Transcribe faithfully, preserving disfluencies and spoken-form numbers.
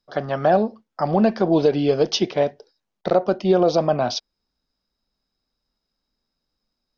Canyamel, amb una cabuderia de xiquet, repetia les amenaces.